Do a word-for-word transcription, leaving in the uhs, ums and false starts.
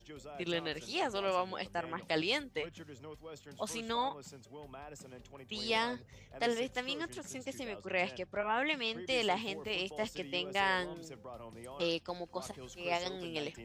Si la energía solo va a estar más caliente. O si no, día, tal vez también otra opción que se me ocurre es que probablemente la gente estas que tengan eh, como cosas que hagan en el